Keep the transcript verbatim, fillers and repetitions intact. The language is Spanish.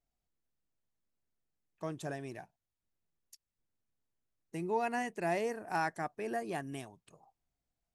Cónchale, mira. Tengo ganas de traer a Capela y a Neutro.